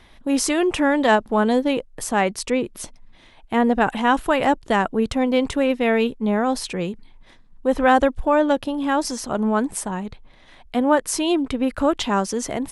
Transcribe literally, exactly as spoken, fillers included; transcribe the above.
We soon turned up one of the side streets, and about halfway up that we turned into a very narrow street, with rather poor-looking houses on one side, and what seemed to be coach houses and